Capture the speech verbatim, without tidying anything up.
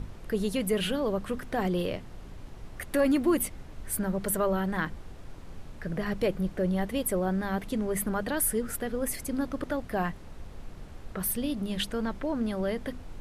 Ее держала вокруг талии. «Кто-нибудь!» — снова позвала она. Когда опять никто не ответил, она откинулась на матрас и уставилась в темноту потолка. Последнее, что она помнила, это